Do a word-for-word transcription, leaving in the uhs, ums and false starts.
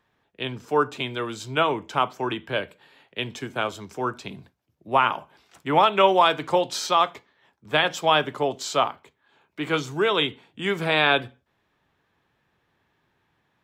In fourteen, there was no top forty pick in two thousand fourteen. Wow. You want to know why the Colts suck? That's why the Colts suck. Because really, you've had